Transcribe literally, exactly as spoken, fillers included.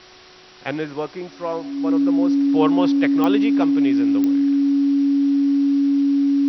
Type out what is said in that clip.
and is working from one of the most foremost technology companies in the world.